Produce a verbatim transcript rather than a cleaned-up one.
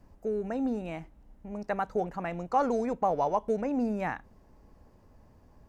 กูไม่มีไงมึงจะมาทวงทำไมมึงก็รู้อยู่เปล่าวะว่ากูไม่มีอ่ะ